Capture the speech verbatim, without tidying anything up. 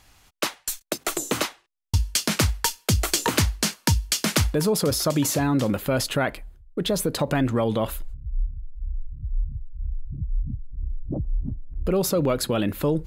There's also a subby sound on the first track, which has the top end rolled off, but also works well in full,